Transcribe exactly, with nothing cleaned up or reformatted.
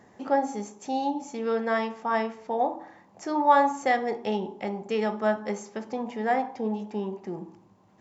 Sequence is T zero nine five four two one seven eight and date of birth is fifteen July twenty twenty-two.